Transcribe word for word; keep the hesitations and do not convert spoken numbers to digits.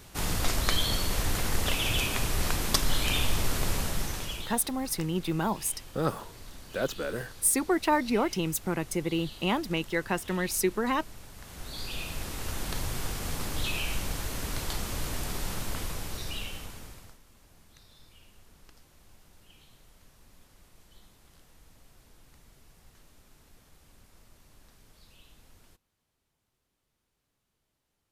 Customers who need you most. Oh, that's better. Supercharge your team's productivity and make your customers super happy.